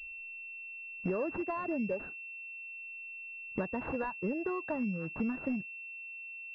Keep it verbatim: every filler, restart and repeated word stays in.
用事があるんです。私は運動会に行きません。